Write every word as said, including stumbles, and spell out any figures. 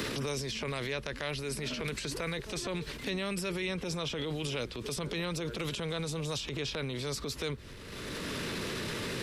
Woda zniszczona wiata, każdy zniszczony przystanek to są pieniądze wyjęte z naszego budżetu. To są pieniądze, które wyciągane są z naszej kieszeni. W związku z tym